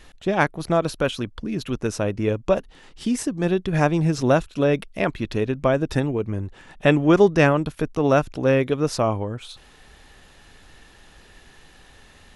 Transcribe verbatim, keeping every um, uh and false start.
Jack was not especially pleased with this idea, but he submitted to having his left leg amputated by the Tin Woodman, and whittled down to fit the left leg of the Sawhorse.